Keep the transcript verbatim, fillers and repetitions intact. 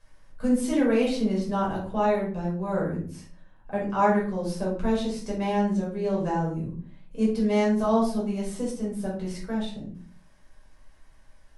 Consideration is not acquired by words. An article so precious demands a real value. It demands also the assistance of discretion.